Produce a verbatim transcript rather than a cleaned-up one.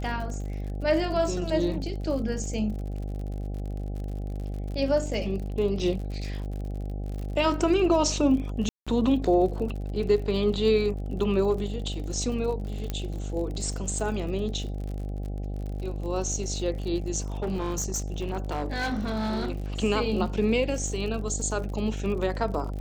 tal. Mas eu gosto Entendi. mesmo de tudo, assim. E você? Entendi. Eu também gosto de tudo um pouco e depende do meu objetivo. Se o meu objetivo for descansar minha mente, eu vou assistir aqueles romances de Natal. Aham, que na, sim. na primeira cena você sabe como o filme vai acabar.